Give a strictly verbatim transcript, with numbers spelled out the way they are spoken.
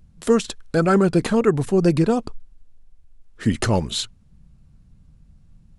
First, and I'm at the counter before they get up. He comes.